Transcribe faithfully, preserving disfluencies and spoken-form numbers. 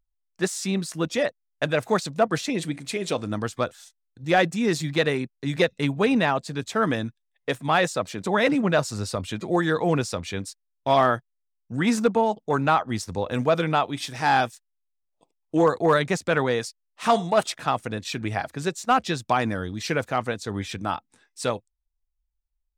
this seems legit. And then of course, if numbers change, we can change all the numbers. But the idea is you get a, you get a way now to determine if my assumptions or anyone else's assumptions or your own assumptions are reasonable or not reasonable, and whether or not we should have, or, or I guess better way is how much confidence should we have? Because it's not just binary. We should have confidence or we should not. So